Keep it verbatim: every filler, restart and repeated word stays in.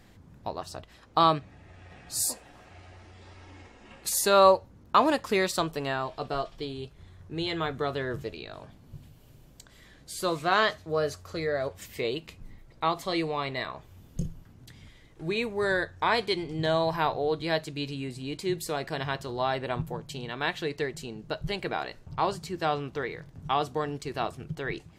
Alt left side. Um, so, I want to clear something out about the me and my brother video. So that was clear out fake. I'll tell you why now. We were, I didn't know how old you had to be to use YouTube, so I kind of had to lie that I'm fourteen. I'm actually thirteen, but think about it. I was a two thousand three-er. I was born in two thousand three.